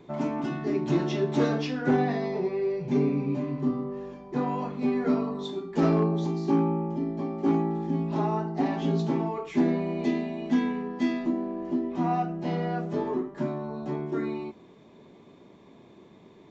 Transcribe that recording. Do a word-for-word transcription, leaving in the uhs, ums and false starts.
They get you to train your heroes for ghosts, hot ashes for trees, hot air for a cool breeze.